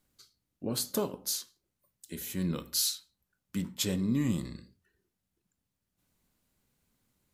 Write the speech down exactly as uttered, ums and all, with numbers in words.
was taught. A few notes. Be genuine.